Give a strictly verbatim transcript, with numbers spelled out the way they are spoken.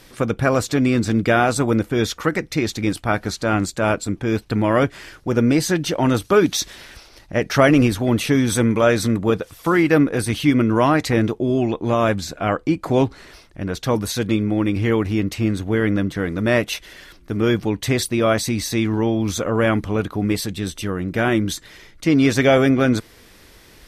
for the Palestinians in Gaza when the first cricket test against Pakistan starts in Perth tomorrow, with a message on his boots. At training, he's worn shoes emblazoned with "Freedom is a human right and all lives are equal," and has told the Sydney Morning Herald he intends wearing them during the match. The move will test the I C C rules around political messages during games. Ten years ago, England's